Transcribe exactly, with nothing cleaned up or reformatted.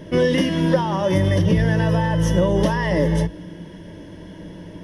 Leapfrog in the hearing of that Snow White.